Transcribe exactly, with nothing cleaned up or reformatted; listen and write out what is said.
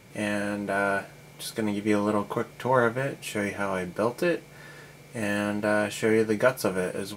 and uh, just going to give you a little quick tour of it, show you how I built it, and uh, show you the guts of it as well.